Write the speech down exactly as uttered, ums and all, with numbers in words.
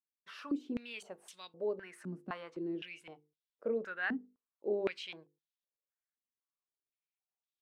Шущий месяц свободной и самостоятельной жизни. Круто, да? Очень.